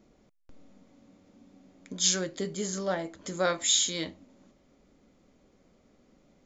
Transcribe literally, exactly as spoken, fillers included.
джой ты дизлайк ты вообще